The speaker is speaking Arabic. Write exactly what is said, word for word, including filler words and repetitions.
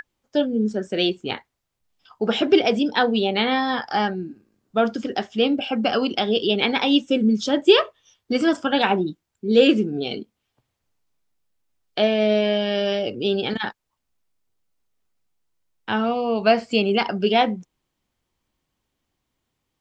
اكتر من المسلسلات يعني. وبحب القديم قوي يعني انا. أم، برضو في الافلام بحب قوي الاغاني، يعني انا اي فيلم لشادية لازم اتفرج عليه، لازم يعني. آه يعني انا اهو، بس يعني لا بجد.